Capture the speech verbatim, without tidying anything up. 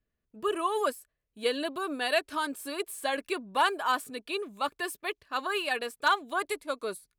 بہٕ رووُس ییٚلہ نہٕ بہٕ میراتھن سۭتۍ سڑکہ بنٛد آسنہٕ کنۍ وقتس پٮ۪ٹھ ہوٲیی اڈس تام وٲتتھ ہیوٚکُس۔